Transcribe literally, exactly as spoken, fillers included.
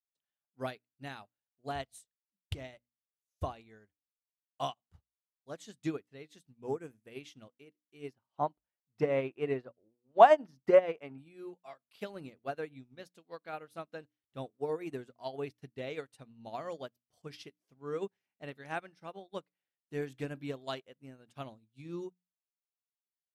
Right. Now, let's get fired up. Let's just do it. Today's just motivational. It is hump day. It is Wednesday, and you are killing it. Whether you missed a workout or something, don't worry. There's always today or tomorrow. Let's push it through. And if you're having trouble, look, there's going to be a light at the end of the tunnel. You